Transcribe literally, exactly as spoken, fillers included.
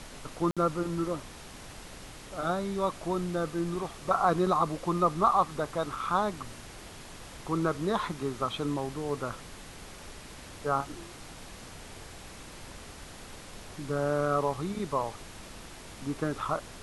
كنا بنروح ايوه كنا بنروح بقى نلعب وكنا بنقف، ده كان حجز، كنا بنحجز عشان الموضوع ده يعني. ده رهيبة، دي كانت حق